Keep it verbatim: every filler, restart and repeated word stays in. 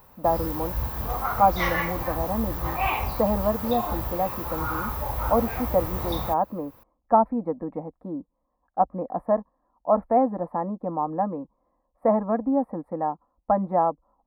دارالملک قاضی محمود وغیرہ نے بھی سہروردیہ سلسلہ کی تنظیم اور اس کی ترویج و اشاعت میں کافی جدوجہد کی۔ اپنے اثر اور فیض رسانی کے معاملہ میں سہروردیہ سلسلہ پنجاب